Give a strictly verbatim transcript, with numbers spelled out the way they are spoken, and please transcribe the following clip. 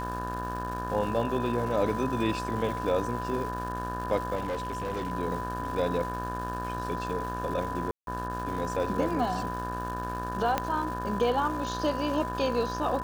Ondan dolayı hani arada da değiştirmek lazım ki bak ben başkasına da gidiyorum. Güzel yap şu saçı falan gibi bir mesaj vermek için. Zaten gelen müşteri hep geliyorsa o